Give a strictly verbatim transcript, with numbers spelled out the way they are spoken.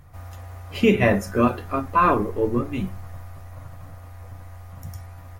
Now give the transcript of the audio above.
He has got a power over me.